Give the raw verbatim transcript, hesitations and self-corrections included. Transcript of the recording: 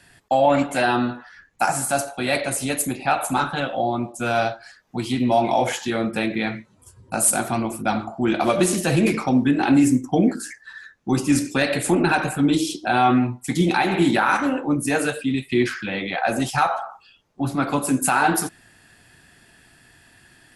Und ähm, das ist das Projekt, das ich jetzt mit Herz mache und äh, wo ich jeden Morgen aufstehe und denke, das ist einfach nur verdammt cool. Aber bis ich da hingekommen bin an diesem Punkt, wo ich dieses Projekt gefunden hatte für mich, ähm, vergingen einige Jahre und sehr, sehr viele Fehlschläge. Also ich habe, um es mal kurz in Zahlen zu